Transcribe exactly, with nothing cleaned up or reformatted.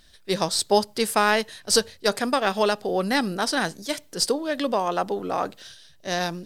Vi har Spotify. Alltså jag kan bara hålla på och nämna sådana här jättestora globala bolag.